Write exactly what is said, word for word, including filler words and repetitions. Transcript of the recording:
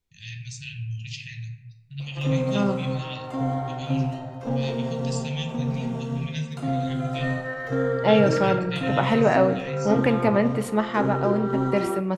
آه، مثلا ما وريش حاجه، انا محركه اه. بيبقى بيبقى مش ب- بحط السماعه في ودني واقوم منزل الالعاب بتاعتي. ايوه بسمع فعلا الكتاب بتبقى اللي حلوة عايز اللي قوي، عايز. ممكن كمان تسمعها بقى وانت بترسم